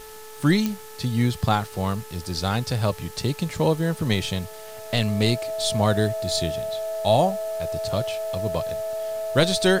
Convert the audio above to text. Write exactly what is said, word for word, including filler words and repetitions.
Free-to-use platform is designed to help you take control of your information and make smarter decisions, all at the touch of a button. Register